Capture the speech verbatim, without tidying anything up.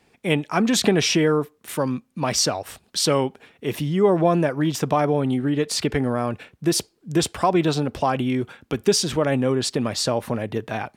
And I'm just going to share from myself. So if you are one that reads the Bible and you read it skipping around, this this probably doesn't apply to you, but this is what I noticed in myself when I did that.